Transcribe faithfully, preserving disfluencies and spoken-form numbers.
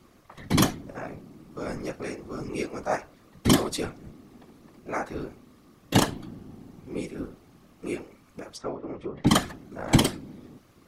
Đấy, vừa nhấc lên vừa nghiêng ngón tay, đổ trưởng, la thứ, mi thứ, nghiêng, đạp sâu xuống một chút. Đấy.